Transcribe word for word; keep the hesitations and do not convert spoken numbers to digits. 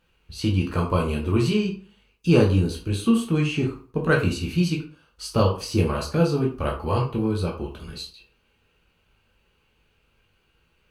Сидит компания друзей, и один из присутствующих, по профессии физик, стал всем рассказывать про квантовую запутанность.